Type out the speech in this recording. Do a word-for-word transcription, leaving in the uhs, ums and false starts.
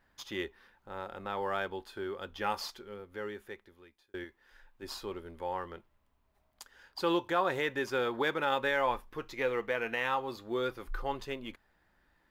last year, uh, and they were able to adjust uh, very effectively to this sort of environment. So look, go ahead. There's a webinar there. I've put together about an hour's worth of content. You